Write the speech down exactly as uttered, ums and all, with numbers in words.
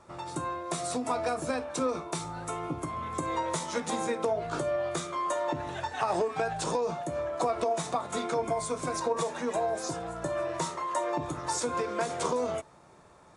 Sous ma gazette, je disais donc à remettre. Quoi donc, pardi, comment se fait-ce qu'en l'occurrence se démettre